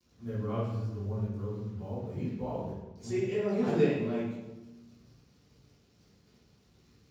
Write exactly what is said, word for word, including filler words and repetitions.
And then Rodgers is the one that throws the ball, but he's balling. See, and here's the thing, like,